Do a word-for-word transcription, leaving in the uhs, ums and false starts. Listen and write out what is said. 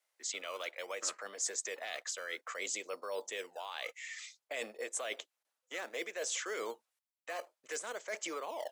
you know, like a white supremacist did X or a crazy liberal did Y. And it's like, yeah, maybe that's true. That does not affect you at all.